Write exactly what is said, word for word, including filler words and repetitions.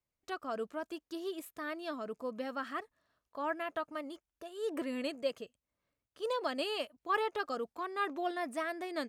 पर्यटकहरूप्रति केही स्थानीयहरूको व्यवहार कर्नाटकमा निकै घृणित देखेँ किनभने पर्यटकहरू कन्नड बोल्न जान्दैनन्।